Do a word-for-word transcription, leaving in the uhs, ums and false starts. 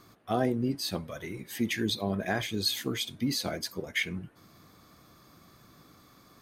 "I Need Somebody" features on Ash's first B-Sides collection.